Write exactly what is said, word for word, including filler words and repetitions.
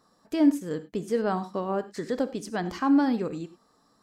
电子笔记本和纸质的笔记本，它们有一